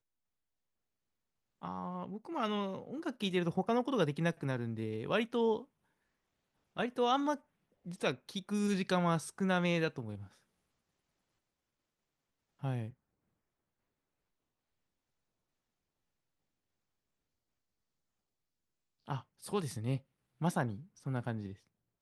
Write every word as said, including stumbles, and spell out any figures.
ああ、僕もあの、音楽聴いてると他のことができなくなるんで、割と、割とあんま、実は聴く時間は少なめだと思います。はい。あ、そうですね。まさに、そんな感じです。